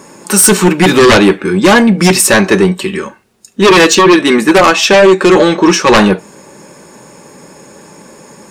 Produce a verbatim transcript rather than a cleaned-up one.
sıfır bir dolar yapıyor. Yani bir sente denk geliyor. Liraya çevirdiğimizde de aşağı yukarı on kuruş falan yapıyor.